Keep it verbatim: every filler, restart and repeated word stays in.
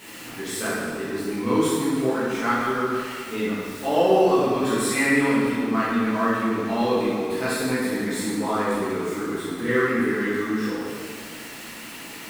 Verse seven. It is the most important chapter in all of the books of Samuel, and people might even argue in all of the Old Testament, and you can see why as we go through. It's very, very crucial.